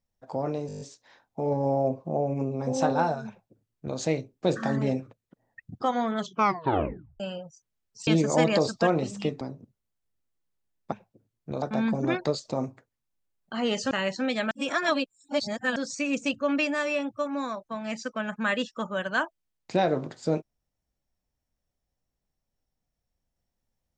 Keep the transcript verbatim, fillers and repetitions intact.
tacones o o una Uh, ensalada, no sé, pues ay, también. como unos panes, que Sí, eso o sería súper tostones, ¿qué bien. tal? No patacón o Ujú. tostón. Ay, eso, eso me llama. Sí, ah, no, vi- sí, sí combina bien como con eso, con los mariscos, ¿verdad? Claro, porque son